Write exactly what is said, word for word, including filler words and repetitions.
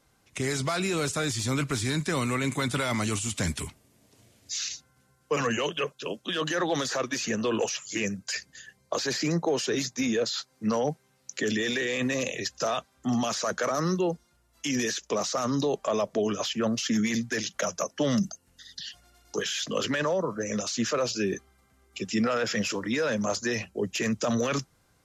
¿Que es válido esta decisión del presidente o no le encuentra mayor sustento? Bueno, yo, yo, yo, yo quiero comenzar diciendo lo siguiente. Hace cinco o seis días, ¿no?, que el E L N está masacrando y desplazando a la población civil del Catatumbo. Pues no es menor en las cifras de que tiene la Defensoría, de más de ochenta muertos